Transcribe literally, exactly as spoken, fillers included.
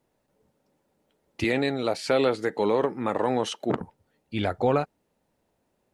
Tienen las alas de color marrón oscuro y la cola